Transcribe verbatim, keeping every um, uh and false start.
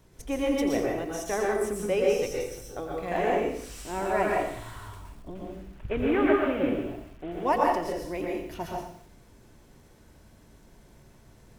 Let's get into it. Let's start with some basics, okay? All right. In your opinion, what does rate cut?